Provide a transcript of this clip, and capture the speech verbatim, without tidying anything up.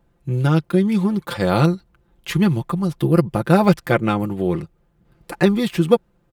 ناکٲمی ہنٛد خیال چھ مےٚ مکمل طور بغاوت کرناون وول تہٕ امہ وز چھس بہ